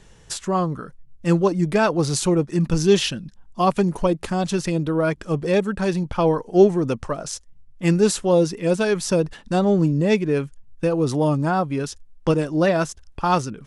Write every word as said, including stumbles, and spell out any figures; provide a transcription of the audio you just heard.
stronger. And what you got was a sort of imposition, often quite conscious and direct, of advertising power over the press. And this was, as I have said, not only negative, that was long obvious, but at last positive.